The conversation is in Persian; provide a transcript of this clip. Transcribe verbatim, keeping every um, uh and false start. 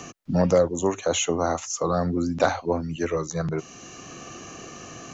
مادر بزرگ هشتاد و هفت ساله امروزی ده بار میگه راضیم بره